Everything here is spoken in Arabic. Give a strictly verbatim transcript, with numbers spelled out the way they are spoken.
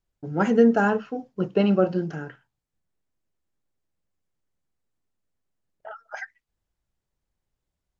واحد انت عارفه والتاني برضو انت عارفه.